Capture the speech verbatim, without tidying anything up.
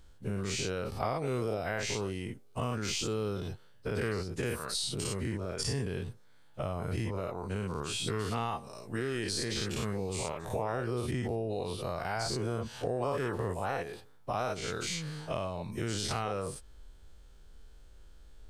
membership, I don't know that I actually understood that there was a difference between people that attended um, and people that were members. There was not really a distinction between what was required of those people, what was uh, asked of them, or what they were provided by the church. Um, it was just kind of